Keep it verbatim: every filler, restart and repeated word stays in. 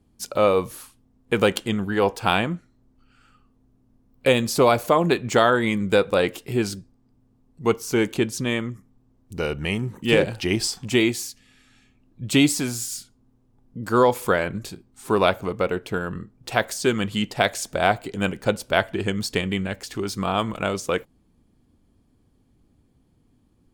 of like in real time. And so I found it jarring that like his, what's the kid's name? The main kid? Yeah. Jace. Jace. Jace's girlfriend, for lack of a better term, texts him and he texts back, and then it cuts back to him standing next to his mom. And I was like,